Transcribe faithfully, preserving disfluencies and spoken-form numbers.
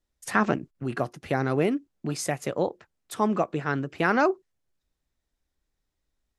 tavern. We got the piano in, we set it up. Tom got behind the piano.